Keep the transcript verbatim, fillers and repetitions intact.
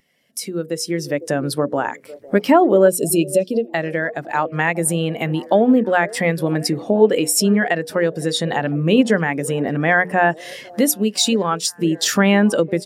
Two of this year's victims were Black. Raquel Willis is the executive editor of Out Magazine and the only Black trans woman to hold a senior editorial position at a major magazine in America. This week, she launched the Trans Obituary